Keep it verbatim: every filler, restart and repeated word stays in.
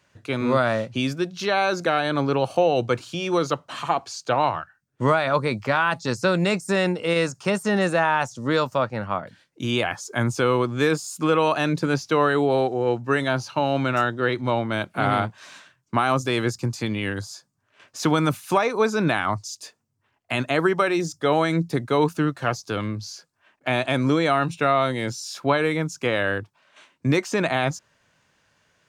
and right. he's the jazz guy in a little hole, but he was a pop star. Right, okay, gotcha. So Nixon is kissing his ass real fucking hard. Yes, and so this little end to the story will, will bring us home in our great moment. Mm-hmm. Uh, Miles Davis continues. So when the flight was announced and everybody's going to go through customs and, and Louis Armstrong is sweating and scared, Nixon asked,